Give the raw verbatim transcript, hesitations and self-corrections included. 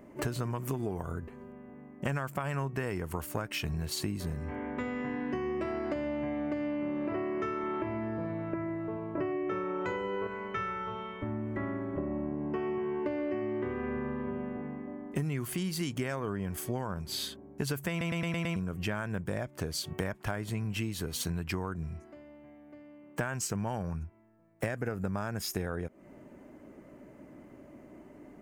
baptism of the Lord, and our final day of reflection this season. In the Uffizi Gallery in Florence is a painting of John the Baptist baptizing Jesus in the Jordan. Don Simone, abbot of the monastery